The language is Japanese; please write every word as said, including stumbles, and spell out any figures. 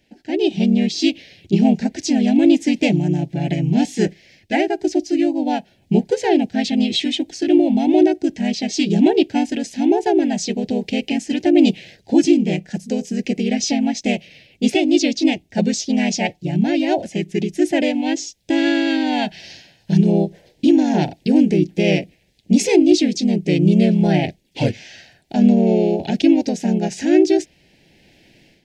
に編入し、日本各地の山について学ばれます。大学卒業後は木材の会社に就職するも間もなく退社し、山に関する様々な仕事を経験するために個人で活動を続けていらっしゃいまして、にせんにじゅういちねん株式会社山屋を設立されました。あの、今読んでいて、にせんにじゅういちねんってにねんまえ。はい。あの、秋元さんがさんじゅっ